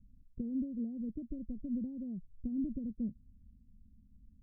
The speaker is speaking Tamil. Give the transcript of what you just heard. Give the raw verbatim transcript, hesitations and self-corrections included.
குழந்தைகளை வெக்கப்போற பக்கம் விடாத, பாம்பு கிடக்கும்.